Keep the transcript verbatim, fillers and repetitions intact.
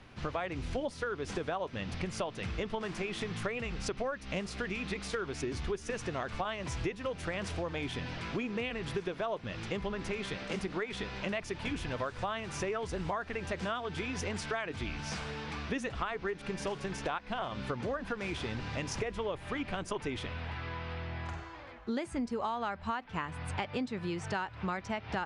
providing full-service development, consulting, implementation, training, support, and strategic services to assist in our clients' digital transformation. We manage the development, implementation, integration, and execution of our clients' sales and marketing technologies and strategies. Visit Highbridge Consultants dot com for more information and schedule a free consultation. Listen to all our podcasts at interviews dot martech dot com.